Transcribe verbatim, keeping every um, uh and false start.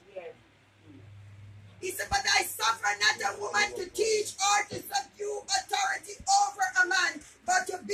Yes. He said, but I suffer not a woman to teach or to subdue authority over a man, but to be